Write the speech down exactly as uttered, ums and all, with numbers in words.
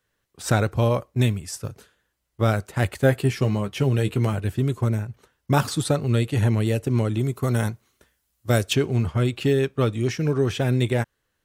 سر پا نمی ایستاد و تک تک شما، چه اونایی که معرفی میکنن، مخصوصا اونایی که حمایت مالی میکنن و چه اونهایی که رادیوشون رو روشن نگه